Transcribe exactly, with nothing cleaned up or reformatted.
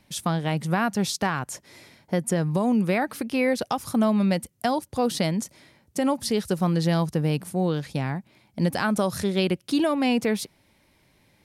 van Rijkswaterstaat. Het uh, woon-werkverkeer is afgenomen met elf procent ten opzichte van dezelfde week vorig jaar. En het aantal gereden kilometers